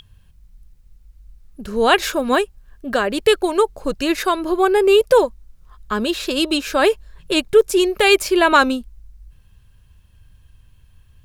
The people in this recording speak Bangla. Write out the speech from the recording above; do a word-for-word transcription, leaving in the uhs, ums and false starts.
ধোয়ার সময় গাড়িতে কোনও ক্ষতির সম্ভাবনা নেই তো? আমি সেই বিষয়ে একটু চিন্তায় ছিলাম আমি।